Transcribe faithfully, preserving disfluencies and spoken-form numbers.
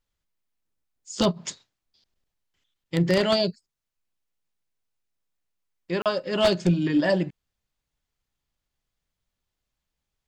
بالظبط. انت ايه رايك؟ ايه رايك ايه رايك في ال- الاهلي؟